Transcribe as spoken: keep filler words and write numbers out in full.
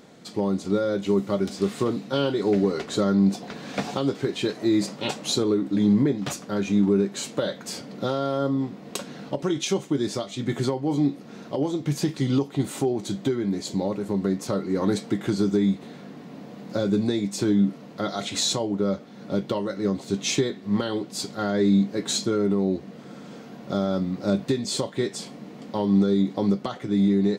Supply into there, joy pad into the front, and it all works. And and the picture is absolutely mint, as you would expect. Um, I'm pretty chuffed with this actually, because I wasn't I wasn't particularly looking forward to doing this mod, if I'm being totally honest, because of the uh, the need to uh, actually solder uh, directly onto the chip, mount a external um, a D I N socket on the on the back of the unit,